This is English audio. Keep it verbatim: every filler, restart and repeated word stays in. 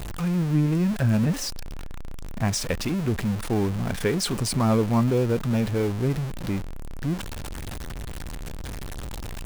"Are you really in earnest?" asked Etty, looking full in my face with a smile of wonder that made her radiantly beautiful.